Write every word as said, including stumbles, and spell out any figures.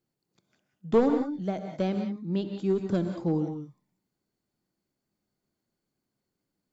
Don't let them make you turn cold.